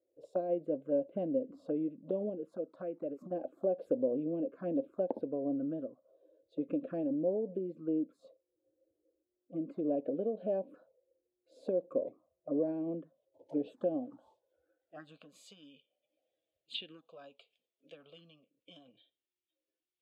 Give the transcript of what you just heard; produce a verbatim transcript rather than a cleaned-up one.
sides of the pendant. So you don't want it so tight that it's not flexible. You want it kind of flexible in the middle. So you can kind of mold these loops into like a little half circle around your stone. As you can see, it should look like they're leaning in.